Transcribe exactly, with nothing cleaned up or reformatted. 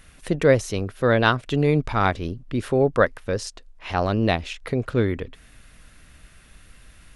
For dressing for an afternoon party before breakfast, Helen Nash concluded.